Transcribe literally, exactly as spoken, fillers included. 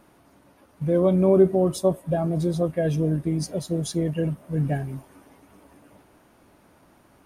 There were no reports of damages or casualties associated with Danny.